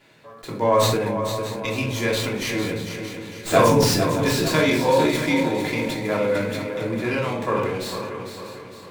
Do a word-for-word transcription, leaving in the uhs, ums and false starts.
to Boston, and he just started shooting. So, just to tell you, all these people came together, and we did it on purpose.